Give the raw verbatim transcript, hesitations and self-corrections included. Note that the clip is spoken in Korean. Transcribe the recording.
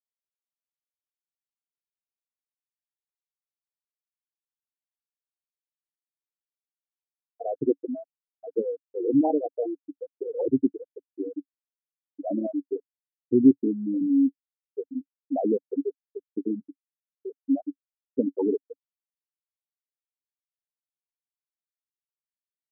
아시겠지만 사실 옛날에 갔다 온 때 어디서 들었었지 라는 게 보기 수 있는 나이였던 게 지금 좀 더 그랬어요.